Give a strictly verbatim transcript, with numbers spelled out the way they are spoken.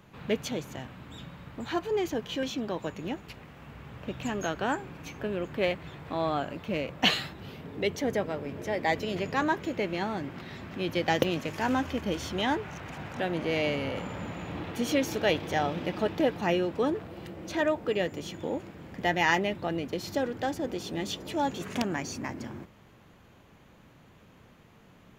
맺혀 있어요. 화분에서 키우신 거거든요. 백향가가 지금 이렇게 어 이렇게 맺혀져 가고 있죠. 나중에 이제 까맣게 되면 이제 나중에 이제 까맣게 되시면 그럼 이제 드실 수가 있죠. 근데 겉에 과육은 차로 끓여 드시고 그 다음에 안에 거는 이제 수저로 떠서 드시면 식초와 비슷한 맛이 나죠.